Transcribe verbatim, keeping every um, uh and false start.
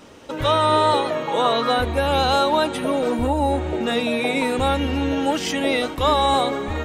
وغدا وجهه نيرا مشرقا